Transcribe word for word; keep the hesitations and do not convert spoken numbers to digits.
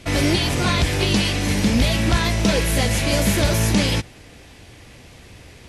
beneath my feet, make my footsteps feel so sweet.